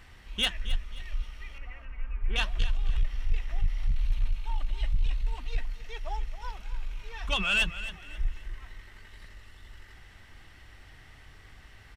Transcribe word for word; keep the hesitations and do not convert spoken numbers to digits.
Iya. Iya. Iya. Kom, Ellen.